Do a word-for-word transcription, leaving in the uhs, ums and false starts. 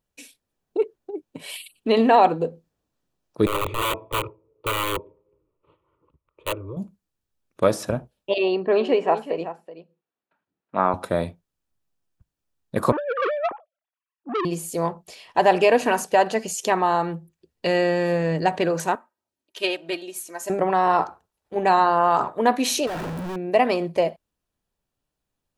Nel nord. Quindi Cervo? Può essere? È in provincia di Sassari. Ah, ok. E come... Bellissimo. Ad Alghero c'è una spiaggia che si chiama eh, La Pelosa, che è bellissima, sembra una, una- una piscina, mm, veramente.